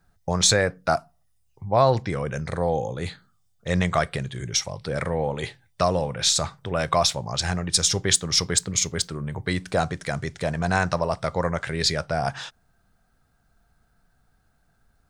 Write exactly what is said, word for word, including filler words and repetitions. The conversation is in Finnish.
on se, että valtioiden rooli, ennen kaikkea nyt Yhdysvaltojen rooli taloudessa tulee kasvamaan. Sehän on itse asiassa supistunut, supistunut, supistunut niin kuin pitkään, pitkään, pitkään, niin mä näen tavallaan, että tämä koronakriisi ja tämä